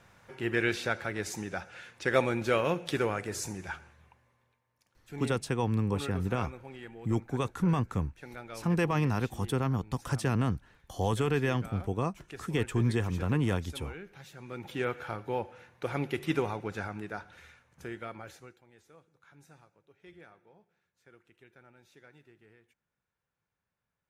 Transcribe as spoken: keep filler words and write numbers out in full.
예배를 시작하겠습니다. 제가 먼저 기도하겠습니다. 욕구 자체가 없는 것이 아니라 욕구가 큰 만큼 상대방이 나를 거절하면 어떡하지 하는 거절에 대한 공포가 크게 존재한다는 이야기죠. 다시 한번 기억하고 또 함께 기도하고자 합니다. 저희가 말씀을 통해서 감사하고 또 회개하고 새롭게 결단하는 시간이 되게 해 주십시오.